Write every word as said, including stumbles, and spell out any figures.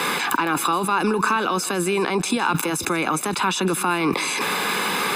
Einer Frau war im Lokal aus Versehen ein Tierabwehrspray aus der Tasche gefallen.